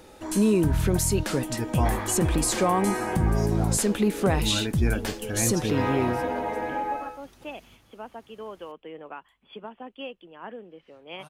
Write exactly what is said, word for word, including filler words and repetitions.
New from Secret. Simply strong, simply fresh, simply you. 柴崎道場というのが柴崎駅にあるんですよね。